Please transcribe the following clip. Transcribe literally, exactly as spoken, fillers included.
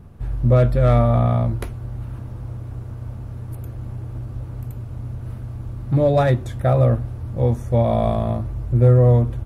but uh, more light color of uh, the road.